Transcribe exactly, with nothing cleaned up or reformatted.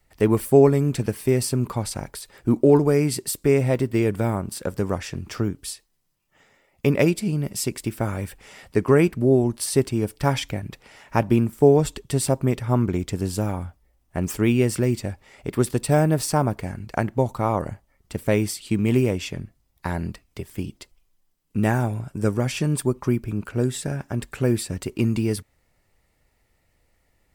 They were falling to the fearsome Cossacks, who always spearheaded the advance of the Russian troops. In eighteen sixty-five, the great walled city of Tashkent had been forced to submit humbly to the Tsar, and three years later it was the turn of Samarkand and Bokhara to face humiliation and defeat. Now the Russians were creeping closer and closer to India's